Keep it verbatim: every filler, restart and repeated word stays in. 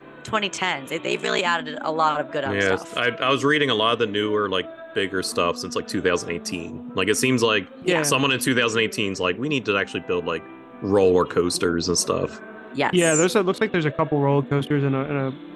twenty tens. They, they really added a lot of good yeah, stuff. I, I was reading a lot of the newer, like, bigger stuff since, like, two thousand eighteen. Like, it seems like yeah. someone in two thousand eighteen is like, we need to actually build, like, roller coasters and stuff. Yes. Yeah, there's a, looks like there's a couple roller coasters and a, and a